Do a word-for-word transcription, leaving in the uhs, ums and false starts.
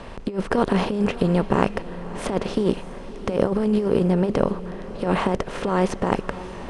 "You've got a hinge in your back," said he. "They open you in the middle. Your head flies back."